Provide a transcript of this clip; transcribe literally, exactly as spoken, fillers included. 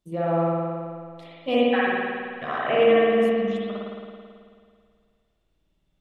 Ya. Eğlen, ya eğlenceli sonuçta.